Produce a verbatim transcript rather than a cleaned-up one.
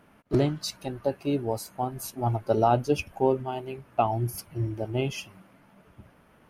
Lynch, Kentucky was once one of the largest coal mining towns in the nation.